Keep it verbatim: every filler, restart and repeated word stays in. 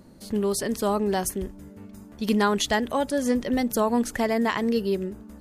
kostenlos entsorgen lassen. Die genauen Standorte sind im Entsorgungskalender angegeben.